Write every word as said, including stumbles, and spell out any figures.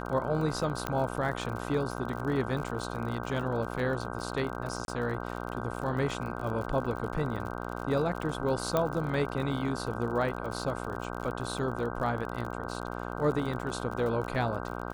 or only some small fraction feels the degree of interest in the general affairs of the state necessary to the formation of a public opinion, the electors will seldom make any use of the right of suffrage but to serve their private interest, or the interest of their locality,